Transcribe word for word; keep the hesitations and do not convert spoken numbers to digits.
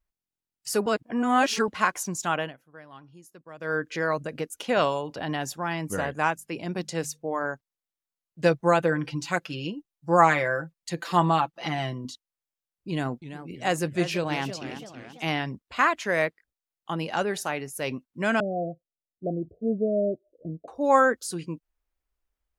So well, I'm not sure Paxton's not in it for very long. He's the brother, Gerald, that gets killed. And as Ryan said, right. that's the impetus for the brother in Kentucky, Briar, to come up and, you know, you know as a vigilante. As a vigilante. And Patrick, on the other side, is saying, no, no, let me prove it in court so we can